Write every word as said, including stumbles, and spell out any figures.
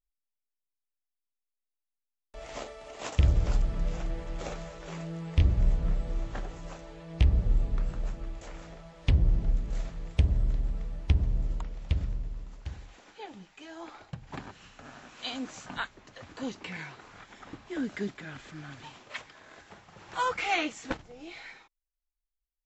Good girl. You're a good girl for mommy. Okay, sweetie.